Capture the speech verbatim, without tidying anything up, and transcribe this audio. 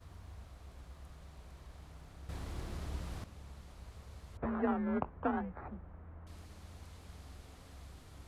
Пьяную станцию.